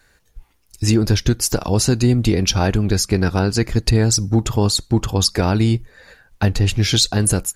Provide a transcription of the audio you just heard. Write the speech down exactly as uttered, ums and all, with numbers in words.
Sie unterstützte außerdem die Entscheidung des Generalsekretärs Boutros Boutros-Ghali, ein technisches Einsatzteam